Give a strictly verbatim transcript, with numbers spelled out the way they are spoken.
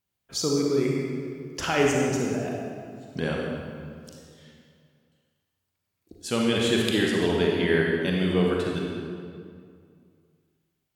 absolutely ties into that. Yeah. So I'm going to shift gears a little bit here and move over to the